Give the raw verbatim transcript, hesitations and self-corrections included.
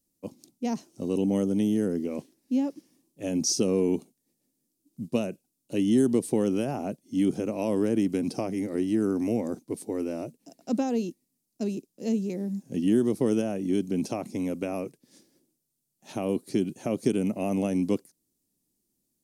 Yeah. A little more than a year ago. Yep. And so, but a year before that, you had already been talking, or a year or more before that. About a, a, a year. A year before that, you had been talking about how could how could an online book